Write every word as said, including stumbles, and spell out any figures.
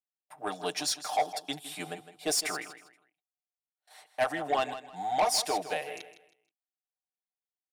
religious cult in human history. Everyone must obey